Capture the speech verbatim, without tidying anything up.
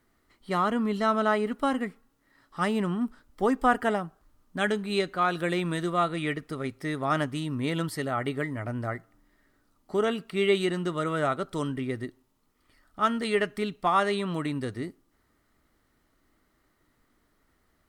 யாரும் இல்லாமலாயிருப்பார்கள். ஆயினும் போய் பார்க்கலாம். நடுங்கிய கால்களை மெதுவாக எடுத்து வைத்து வானதி மேலும் சில அடிகள் நடந்தாள். குரல் கீழே இருந்து வருவதாக தோன்றியது. அந்த இடத்தில் பாதையும் முடிந்தது.